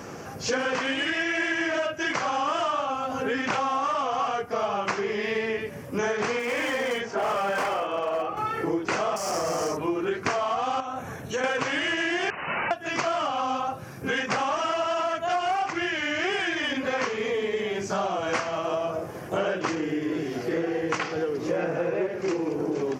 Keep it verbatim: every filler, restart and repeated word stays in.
शरीयत का रिदा का भी नहीं साया उठा बुरका शरीयत का रिदा का भी नहीं साया अली के शहर को